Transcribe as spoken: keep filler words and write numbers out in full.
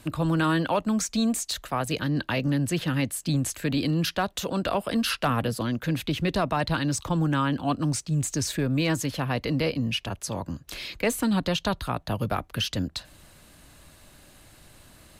kommunalen Ordnungsdienst, quasi einen eigenen Sicherheitsdienst für die Innenstadt. Und auch in Stade sollen künftig Mitarbeiter eines kommunalen Ordnungsdienstes für mehr Sicherheit in der Innenstadt sorgen. Gestern hat der Stadtrat darüber abgestimmt.